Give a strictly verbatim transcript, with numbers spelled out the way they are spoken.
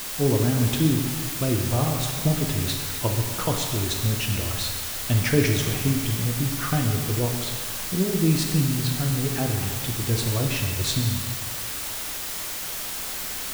all around too lay vast quantities of the costliest merchandise, and treasures were heaped in every cranny of the rocks, but all these things only added to the desolation of the scene.